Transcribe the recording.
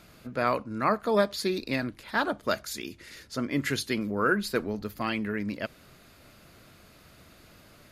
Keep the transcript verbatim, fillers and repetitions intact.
about narcolepsy and cataplexy, some interesting words that we'll define during the episode.